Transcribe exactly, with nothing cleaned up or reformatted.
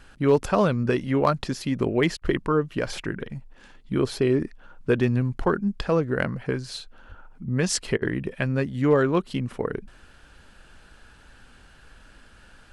You will tell him that you want to see the waste paper of yesterday. You will say that an important telegram has miscarried and that you are looking for it.